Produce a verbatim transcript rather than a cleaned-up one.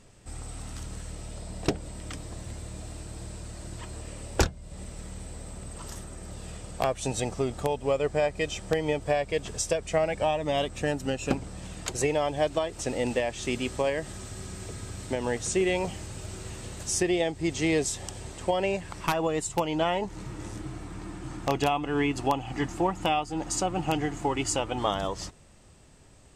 Options include cold weather package, premium package, Steptronic automatic transmission, xenon headlights, and in-dash C D player, memory seating. City M P G is twenty, highway is twenty-nine. Odometer reads one hundred four thousand seven hundred forty-seven miles.